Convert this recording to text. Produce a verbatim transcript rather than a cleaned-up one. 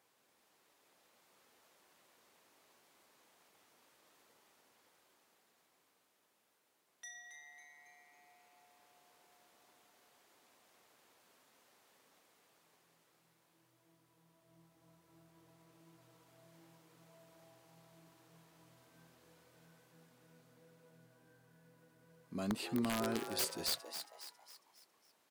Manchmal ist es